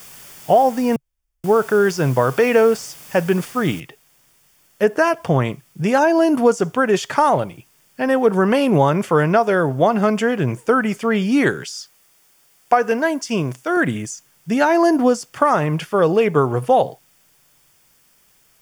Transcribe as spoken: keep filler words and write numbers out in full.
All the workers in Barbados had been freed. At that point, the island was a British colony, and it would remain one for another one hundred thirty-three years. By the nineteen thirties, the island was primed for a labor revolt.